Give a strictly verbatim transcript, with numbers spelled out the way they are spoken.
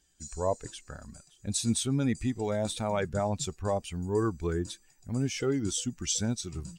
prop experiments. And since so many people asked how I balance the props and rotor blades, I'm going to show you the super sensitive